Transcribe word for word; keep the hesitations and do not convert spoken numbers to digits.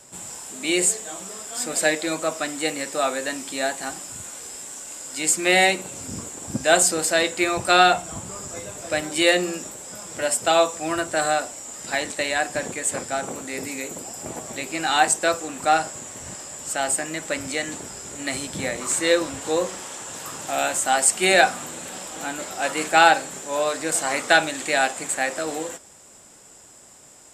बीस सोसाइटियों का पंजीयन हेतु तो आवेदन किया था, जिसमें दस सोसाइटियों का पंजीयन प्रस्ताव पूर्णतः फाइल तैयार करके सरकार को दे दी गई, लेकिन आज तक उनका शासन ने पंजीयन नहीं किया। इससे उनको शासकीय अधिकार और जो सहायता मिलती है, आर्थिक सहायता, वो